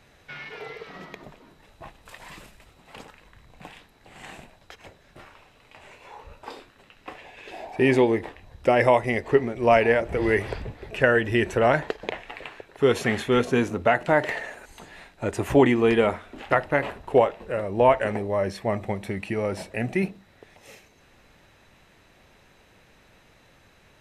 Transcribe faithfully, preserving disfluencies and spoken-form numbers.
So here's all the day hiking equipment laid out that we carried here today. First things first, there's the backpack. It's a forty litre backpack, quite uh, light, only weighs one point two kilos empty.